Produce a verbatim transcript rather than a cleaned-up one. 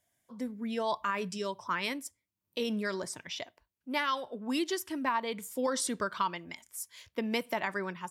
the real ideal clients in your listenership. Now, we just combated four super common myths. The myth that everyone has